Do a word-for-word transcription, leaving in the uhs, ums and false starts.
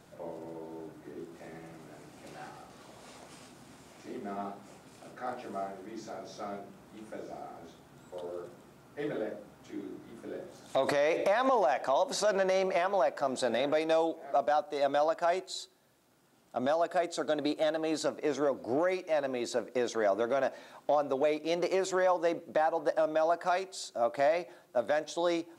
Tina, Kachama, Risa, son, Ephazaz, or Amalek to Ephiles. Okay, Amalek. All of a sudden the name Amalek comes in. Anybody know about the Amalekites? Amalekites are going to be enemies of Israel, great enemies of Israel. They're going to, on the way into Israel, they battled the Amalekites, okay? Eventually,